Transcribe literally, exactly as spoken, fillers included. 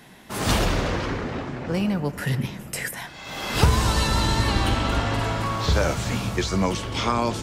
Lena will put an end to them. Seraphi is the most powerful